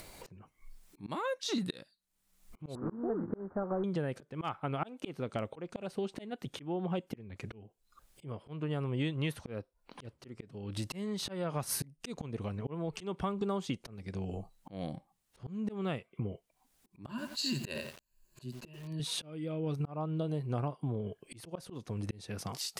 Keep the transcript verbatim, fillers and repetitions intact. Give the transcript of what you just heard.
マジでもうみんな自転車がいいんじゃないかって、まあ、あのアンケートだからこれからそうしたいなって希望も入ってるんだけど、今本当にあのニュースとかでやってるけど、自転車屋がすっげえ混んでるからね。俺も昨日パンク直し行ったんだけど、うん、とんでもない。もうマジで自転車屋は並んだね。ならもう忙しそうだったもん、自転車屋さん。自